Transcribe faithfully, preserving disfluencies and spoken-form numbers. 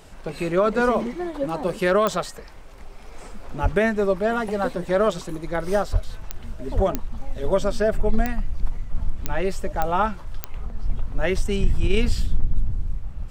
Το κυριότερο, να το χαιρόσαστε. Να μπαίνετε εδώ πέρα και να το χαιρόσαστε με την καρδιά σας. Λοιπόν, εγώ σας εύχομαι να είστε καλά, να είστε υγιείς